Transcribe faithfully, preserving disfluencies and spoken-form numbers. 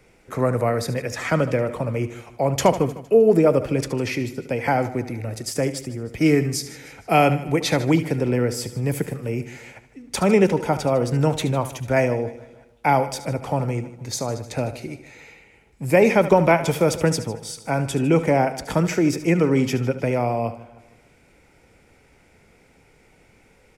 coronavirus, and it has hammered their economy on top of all the other political issues that they have with the United States, the Europeans, um, which have weakened the lira significantly. Tiny little Qatar is not enough to bail out an economy the size of Turkey. They have gone back to first principles and to look at countries in the region that they are